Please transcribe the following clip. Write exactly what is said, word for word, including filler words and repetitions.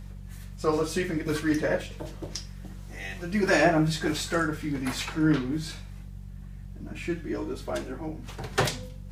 So let's see if we can get this reattached. And to do that, I'm just going to start a few of these screws, and I should be able to just find their home.